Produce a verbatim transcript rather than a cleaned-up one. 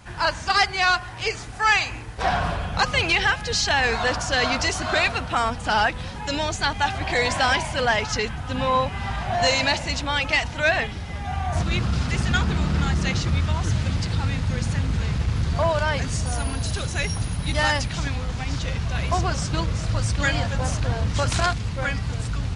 Azania is free. I think you have to show that uh, you disapprove of apartheid. The more South Africa is isolated, the more the message might get through. So we've, there's another organisation, we've asked for them to come in for assembly. Oh, right. And someone to talk, so if you'd yeah. like to come in, we'll arrange it. That is oh, what school? What school? Brentford School. What's that? Brentford School.